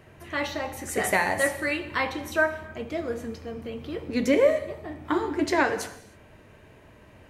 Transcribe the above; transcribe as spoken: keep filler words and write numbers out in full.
Hashtag success. success. They're free. iTunes Store. I did listen to them. Thank you. You did? Yeah. Oh, good job. It's